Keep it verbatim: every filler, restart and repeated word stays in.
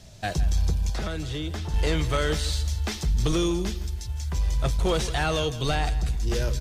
Tunji, Inverse, Blue, of course, Aloe Black. Yep.